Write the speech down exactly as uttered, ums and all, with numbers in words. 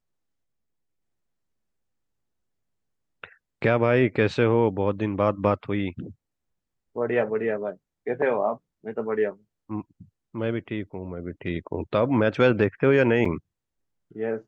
क्या भाई, कैसे हो? बहुत दिन बाद बात हुई। बढ़िया बढ़िया भाई। कैसे हो आप? मैं तो बढ़िया हूँ। म- मैं भी ठीक हूँ, मैं भी ठीक हूँ। तब मैच वैच देखते हो या नहीं? यस।